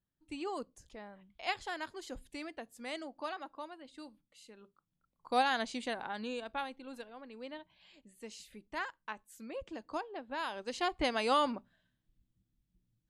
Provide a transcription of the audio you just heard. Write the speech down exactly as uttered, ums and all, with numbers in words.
כן. איך שאנחנו שופטים את עצמנו, כל המקום הזה, שוב, של כל האנשים של, אני, הפעם הייתי לוזר, היום אני ווינר, זה שפיטה עצמית לכל דבר. זה שאתם היום